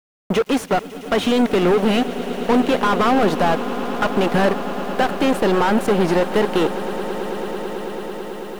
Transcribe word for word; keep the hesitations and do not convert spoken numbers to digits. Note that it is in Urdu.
جو اس وقت پشین کے لوگ ہیں ان کے آباء و اجداد اپنے گھر تخت سلمان سے ہجرت کر کے